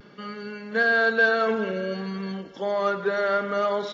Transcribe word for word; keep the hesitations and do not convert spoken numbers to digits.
لَهُمْ قَدَمَ